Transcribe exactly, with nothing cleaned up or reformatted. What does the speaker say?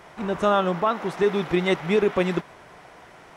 И Национальному банку следует принять меры по недопущению